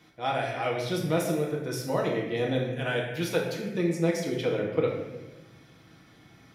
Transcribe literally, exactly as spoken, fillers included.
God, I, I was just messing with it this morning again, and, and I just had two things next to each other and put a